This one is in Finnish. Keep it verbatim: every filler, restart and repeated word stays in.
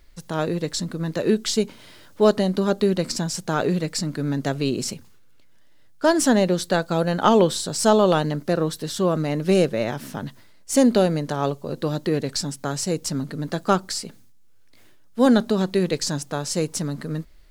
tuhatyhdeksänsataayhdeksänkymmentäyksi vuoteen tuhatyhdeksänsataayhdeksänkymmentäviisi. Kansanedustajakauden alussa Salolainen perusti Suomeen W W F:n. Sen toiminta alkoi tuhatyhdeksänsataaseitsemänkymmentäkaksi. Vuonna tuhatyhdeksänsataaseitsemänkymmentä